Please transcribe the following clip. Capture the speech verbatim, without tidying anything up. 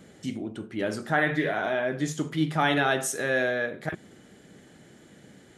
Die Utopie, also keine äh, Dystopie, keine als äh, keine